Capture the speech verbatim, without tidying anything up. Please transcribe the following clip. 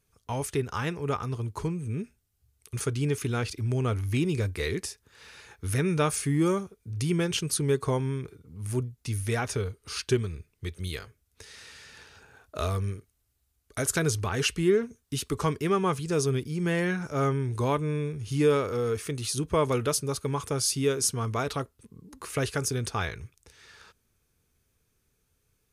auf den ein oder anderen Kunden und verdiene vielleicht im Monat weniger Geld, wenn dafür die Menschen zu mir kommen, wo die Werte stimmen mit mir. Ähm, als kleines Beispiel, ich bekomme immer mal wieder so eine E-Mail, ähm, Gordon, hier äh, finde ich super, weil du das und das gemacht hast, hier ist mein Beitrag, vielleicht kannst du den teilen.